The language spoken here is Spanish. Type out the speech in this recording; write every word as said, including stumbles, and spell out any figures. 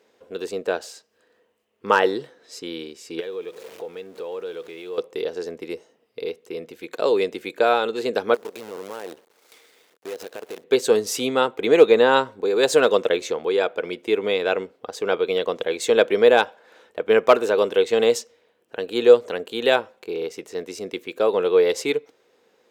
no te sientas mal si, si algo de lo que comento ahora, de lo que digo, te hace sentir este, identificado o identificada. No te sientas mal porque es normal. Voy a sacarte el peso encima. Primero que nada, voy a, voy a hacer una contradicción. Voy a permitirme dar, hacer una pequeña contradicción. La primera, la primera parte de esa contradicción es: tranquilo, tranquila, que si te sentís identificado con lo que voy a decir,